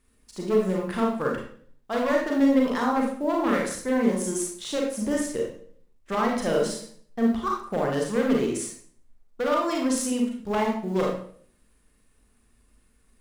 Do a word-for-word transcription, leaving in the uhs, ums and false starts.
to give them comfort by recommending out of former experiences Ship's Biscuit, dry toast, and popcorn as remedies, but only received blank look